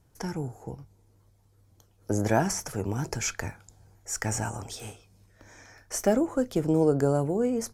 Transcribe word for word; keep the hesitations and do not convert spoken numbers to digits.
старуху. «Здравствуй, матушка», — сказал он ей. Старуха кивнула головой и